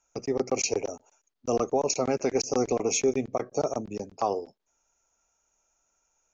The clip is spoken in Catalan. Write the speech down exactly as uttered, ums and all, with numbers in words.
Normativa tercera, de la qual s'emet aquesta declaració d'impacte ambiental.